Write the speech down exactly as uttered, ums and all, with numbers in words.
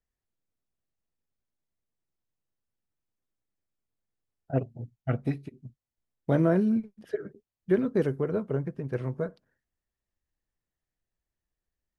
Arte- artístico. Bueno, él, se- yo lo que recuerdo, perdón que te interrumpa,